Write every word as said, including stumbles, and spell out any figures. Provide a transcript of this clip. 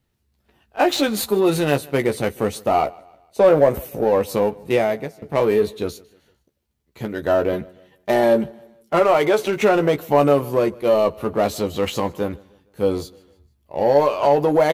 Actually, the school isn't as big as I first thought. It's only one floor, so yeah, I guess it probably is just kindergarten. And I don't know. I guess they're trying to make fun of like uh, progressives or something, because all all the